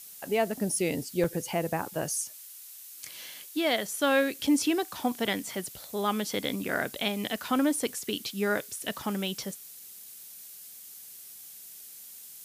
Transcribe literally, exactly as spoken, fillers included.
the other concerns Europe has had about this? Yeah, so consumer confidence has plummeted in Europe, and economists expect Europe's economy to